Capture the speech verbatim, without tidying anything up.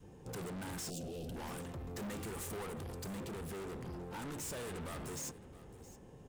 for the masses worldwide, to make it affordable, to make it available. I'm excited about this.